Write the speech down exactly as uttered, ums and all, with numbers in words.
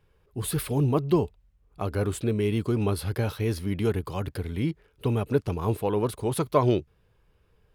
اسے فون مت دو۔ اگر اس نے میری کوئی مضحکہ خیز ویڈیو ریکارڈ کر لی تو میں اپنے تمام فالوورز کھو سکتا ہوں۔